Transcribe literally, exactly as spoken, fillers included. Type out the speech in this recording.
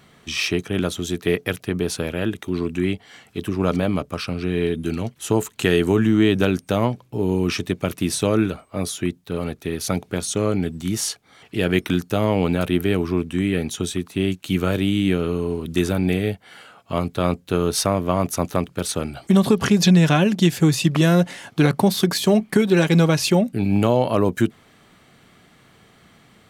J'ai créé la société R T B S A R L, qui aujourd'hui est toujours la même, n'a pas changé de nom, sauf qu'elle a évolué dans le temps. Où j'étais parti seul, ensuite on était cinq personnes, dix. Et avec le temps, on est arrivé aujourd'hui à une société qui varie euh, des années entre cent vingt à cent trente personnes. Une entreprise générale qui fait aussi bien de la construction que de la rénovation ? Non, alors plutôt.